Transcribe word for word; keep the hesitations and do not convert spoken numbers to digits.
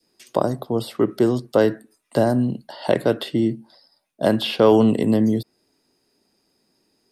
Bike was rebuilt by Dan Haggerty and shown in a museum.